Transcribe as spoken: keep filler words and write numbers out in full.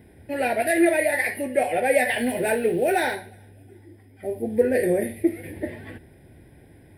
Lah patah dia bayar kat aku dak lah, bayar kat anak lalu lah. Aku belik weh.